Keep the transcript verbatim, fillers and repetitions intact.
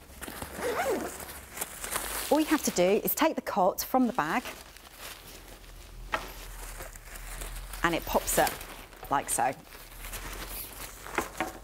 All you have to do is take the cot from the bag and it pops up like so.